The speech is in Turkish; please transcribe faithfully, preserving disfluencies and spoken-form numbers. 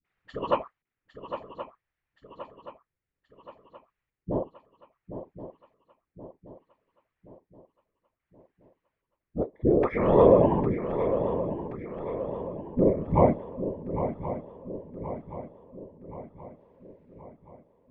İşte o zaman. İşte o zaman. O zaman. İşte o zaman. O zaman. İşte o zaman. O zaman. Bakıyorum.